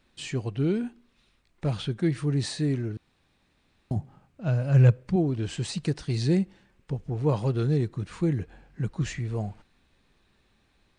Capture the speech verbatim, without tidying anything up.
sur deux, parce qu'il faut laisser le temps à, à la peau de se cicatriser pour pouvoir redonner les coups de fouet le, le coup suivant.